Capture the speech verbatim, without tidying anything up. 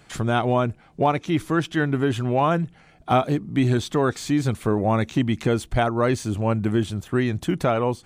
from that one. Waunakee, first year in Division One. Uh, it'd be a historic season for Waunakee because Pat Rice has won Division Three and two titles.